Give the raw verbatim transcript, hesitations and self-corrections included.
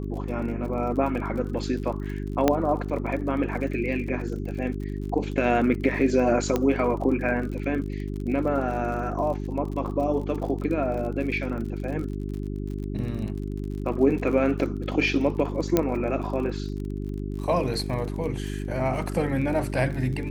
بطبخ يعني، أنا ب باعمل حاجات بسيطة، أو أنا أكتر باحب أعمل الحاجات اللي هي الجاهزة أنت فاهم، كفتة متجهزة أسويها وآكلها أنت فاهم، إنما أقف في مطبخ بقى وطبخ وكده ده مش أنا أنت فاهم. امم طب وأنت بقى أنت بتخش المطبخ أصلا ولا لأ خالص؟ خالص ما بدخلش، آه، اكتر من ان انا افتح علبة الجبنة